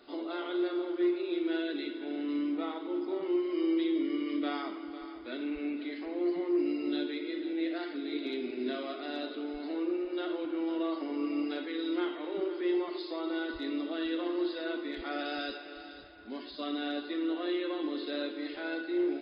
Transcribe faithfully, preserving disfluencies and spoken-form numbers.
أعلم بإيمانكم بعضكم من بعض فانكحوهن بإذن أهلهن وآتوهن أجورهن بالمعروف محصنات غير مسافحات محصنات غير مسافحات